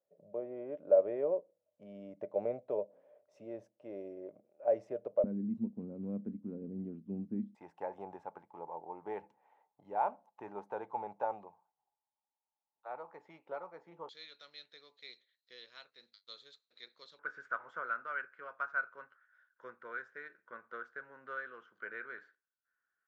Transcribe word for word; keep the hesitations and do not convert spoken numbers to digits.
Voy a ir, la veo y te comento si es que hay cierto paralelismo con la nueva película de Avengers Doomsday, si es que alguien de esa película va a volver. Ya, te lo estaré comentando. Claro que sí, claro que sí, José, yo también tengo que, que dejarte, entonces cualquier cosa pues estamos hablando a ver qué va a pasar con, con todo este, con todo este mundo de los superhéroes.